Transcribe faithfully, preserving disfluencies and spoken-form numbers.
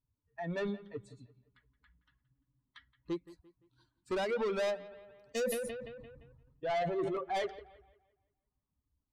M M H G, ठीक। फिर आगे बोल रहा है इफ, या ऐसे लिख लो एट